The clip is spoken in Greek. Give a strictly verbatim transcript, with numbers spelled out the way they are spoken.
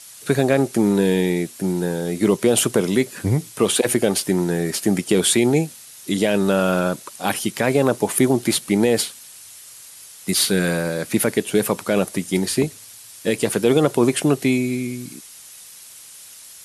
που είχαν κάνει την, την European Super League mm-hmm. προσέφηκαν στην, στην δικαιοσύνη για να, αρχικά για να αποφύγουν τις ποινές της FIFA και της UEFA που κάνουν αυτή την κίνηση και αφετέρου για να αποδείξουν ότι